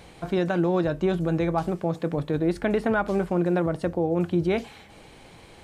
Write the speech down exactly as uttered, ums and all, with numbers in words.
काफ़ी ज़्यादा लो हो जाती है उस बंदे के पास में पहुँचते पहुँचते। तो इस कंडीशन में आप अपने फ़ोन के अंदर व्हाट्सएप को ऑन कीजिए।